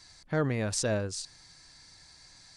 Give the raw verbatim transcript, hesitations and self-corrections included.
Hermia says.